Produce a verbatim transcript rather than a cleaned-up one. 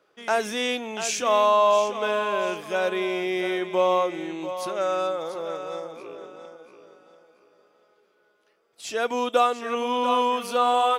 از این شام غریبان تر. چه بود آن روزان